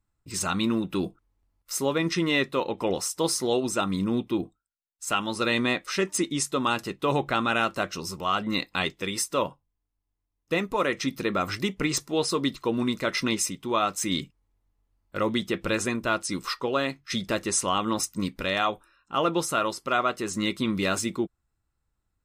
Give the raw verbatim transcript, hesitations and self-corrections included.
za minútu. V slovenčine je to okolo sto slov za minútu. Samozrejme, všetci isto máte toho kamaráta, čo zvládne aj tristo. Tempo reči treba vždy prispôsobiť komunikačnej situácii. Robíte prezentáciu v škole, čítate slávnostný prejav, alebo sa rozprávate s niekým v jazyku,